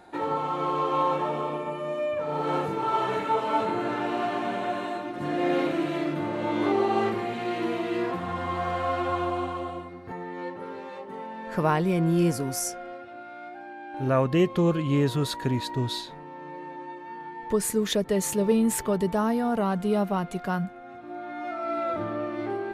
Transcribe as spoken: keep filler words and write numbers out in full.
Hvaljen Jezus. Laudetur Jezus Kristus. Poslušate slovensko oddajo Radia Vatikan.